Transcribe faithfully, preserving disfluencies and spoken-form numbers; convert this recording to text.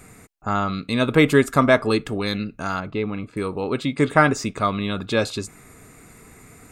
Um, you know, the Patriots come back late to win, uh, game-winning field goal, which you could kind of see coming. You know, the Jets just